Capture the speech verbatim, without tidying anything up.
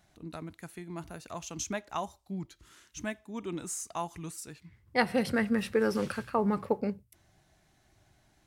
und damit Kaffee gemacht habe ich auch schon. Schmeckt auch gut. Schmeckt gut und ist auch lustig. Ja, vielleicht mache ich mir später so einen Kakao, mal gucken.